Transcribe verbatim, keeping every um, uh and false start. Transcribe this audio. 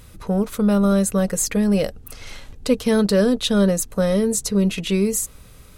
support from allies like Australia to counter China's plans to introduce